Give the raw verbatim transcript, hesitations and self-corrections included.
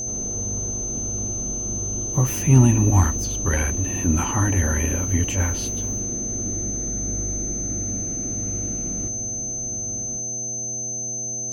or feeling warmth spread in the heart area of your chest.